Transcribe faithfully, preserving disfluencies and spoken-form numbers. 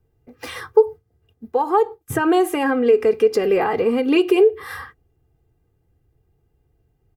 वो बहुत समय से हम लेकर के चले आ रहे हैं, लेकिन